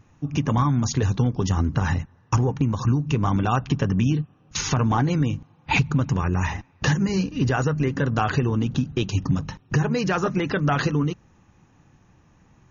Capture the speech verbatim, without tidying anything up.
की तमाम मसलहतों को जानता है और वो अपनी मखलूक के मामलात की तदबीर फरमाने में हिकमत वाला है। घर में इजाजत लेकर दाखिल होने की एक हिकमत है। घर में इजाजत लेकर दाखिल होने